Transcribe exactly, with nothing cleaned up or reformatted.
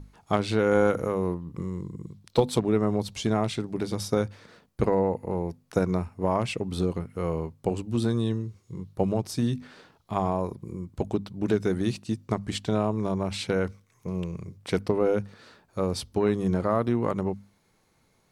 a že to, co budeme moct přinášet, bude zase pro ten váš obzor povzbuzením, pomocí, a pokud budete vy chtít, napište nám na naše chatové spojení na rádiu, anebo